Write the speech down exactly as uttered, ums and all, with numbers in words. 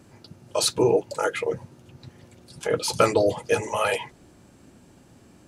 a spool, actually. I got a spindle in my